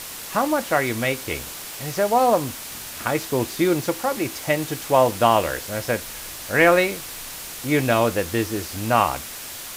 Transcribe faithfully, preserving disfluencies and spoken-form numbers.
how much are you making? And he said, well, I'm a high school student, so probably ten to twelve dollars. And I said, really? You know that this is not